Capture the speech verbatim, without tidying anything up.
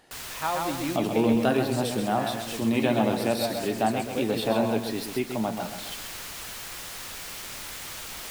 Els voluntaris nacionals s'uniren a l'exèrcit britànic i deixaren d'existir com a tals.